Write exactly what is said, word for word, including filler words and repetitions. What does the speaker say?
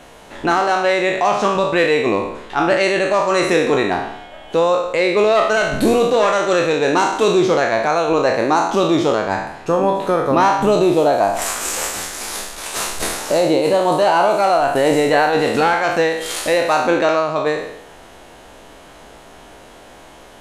না হলে আমরা এই রেট অসম্ভব রেট, এগুলো আমরা এই রেটে কখনোই সেল করি না। তো এইগুলো আপনারা দ্রুত অর্ডার করে ফেলবেন মাত্র দুইশো টাকা। কালারগুলো দেখেন মাত্র দুইশো টাকা, চমৎকার মাত্র দুইশো টাকা। এই যে এটার মধ্যে আরো কালার আছে, এই যে আর ওই যে ব্ল্যাক আছে, এই যে পার্পল কালার হবে।